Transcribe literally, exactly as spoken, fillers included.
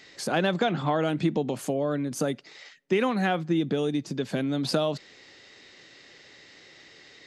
And I've gotten hard on people before, and it's like they don't have the ability to defend themselves.